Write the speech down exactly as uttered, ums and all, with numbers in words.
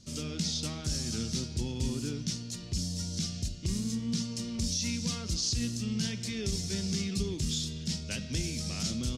The side of the border, mm, she was a sitting there giving me looks that made my mouth